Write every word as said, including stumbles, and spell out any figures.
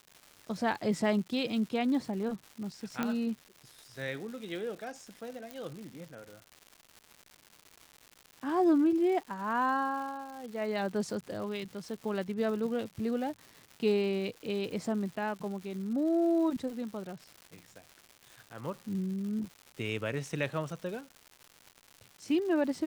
O sea, esa, ¿en qué, en qué año salió? No sé si... Ah, según lo que yo veo acá, fue del año dos mil diez, la verdad. Ah, dos mil diez. Ah, ya, ya. Entonces, okay, entonces como la típica película, película que eh, es ambientada como que en mucho tiempo atrás. Exacto. Amor, mm. ¿te parece si la dejamos hasta acá? Sí, me parece